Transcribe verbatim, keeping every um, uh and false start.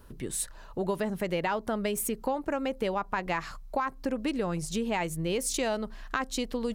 O governo federal também se comprometeu a pagar quatro bilhões de reais neste ano a título